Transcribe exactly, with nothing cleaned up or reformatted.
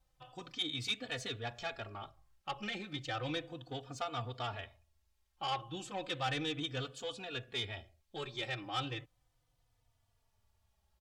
खुद की इसी तरह से व्याख्या करना अपने ही विचारों में खुद को फंसाना होता है। आप दूसरों के बारे में भी गलत सोचने लगते हैं और यह मान लेते